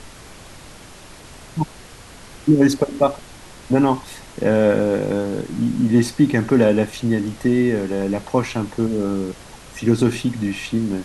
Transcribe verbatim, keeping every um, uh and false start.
Il ne spoil pas. Non, non. Euh, il, il explique un peu la, la finalité, euh, la- l'approche un peu euh, philosophique du film.